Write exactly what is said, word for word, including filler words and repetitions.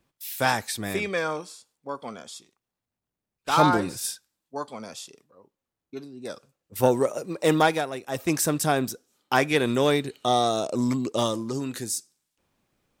Facts, man. Females, work on that shit. Guys, humbleness. Work on that shit, bro. Get it together. For, and my God, like, I think sometimes I get annoyed, uh, uh Loon, because